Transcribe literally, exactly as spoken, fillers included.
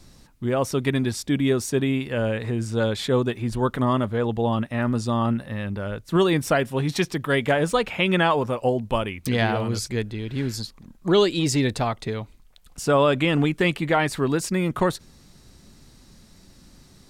We also get into Studio City, uh, his uh, show that he's working on, available on Amazon, and uh, it's really insightful. He's just a great guy. It's like hanging out with an old buddy, to yeah, be honest. It was good, dude. He was really easy to talk to. So, again, we thank you guys for listening. Of course,